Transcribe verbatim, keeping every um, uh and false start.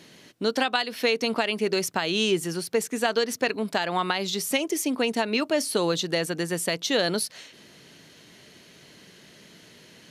No trabalho feito em quarenta e dois países, os pesquisadores perguntaram a mais de cento e cinquenta mil pessoas de dez a dezessete anos